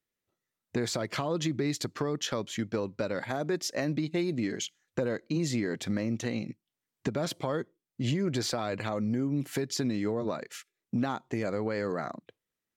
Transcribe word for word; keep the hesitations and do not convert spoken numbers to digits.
Their psychology-based approach helps you build better habits and behaviors that are easier to maintain. The best part? You decide how Noom fits into your life, not the other way around.